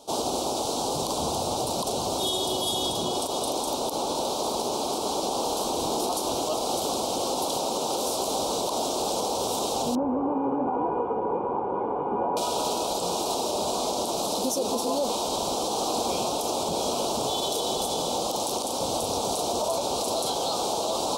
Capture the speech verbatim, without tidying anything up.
Geser, geser.